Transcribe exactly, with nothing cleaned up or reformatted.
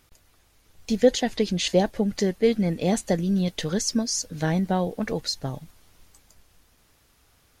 Die wirtschaftlichen Schwerpunkte bilden in erster Linie Tourismus, Weinbau und Obstbau.